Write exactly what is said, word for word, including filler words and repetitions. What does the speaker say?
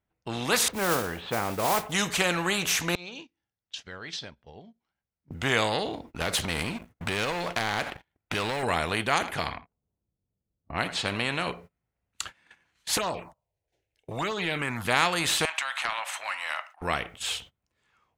Listener sound off. You can reach me. It's very simple. Bill, that's me, Bill at Bill O'Reilly dot com. All right, send me a note. So, William in Valley Center, California writes,